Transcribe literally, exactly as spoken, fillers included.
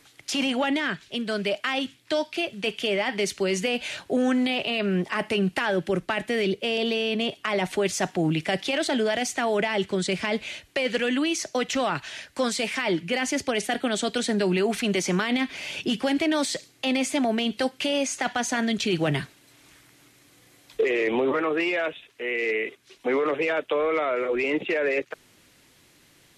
Chiriguaná, en donde hay toque de queda después de un eh, atentado por parte del E L N a la fuerza pública. Quiero saludar a esta hora al concejal Pedro Luis Ochoa. Concejal, gracias por estar con nosotros en W Fin de Semana y cuéntenos en este momento qué está pasando en Chiriguaná. Eh, muy buenos días, eh, muy buenos días a toda la, la audiencia de esta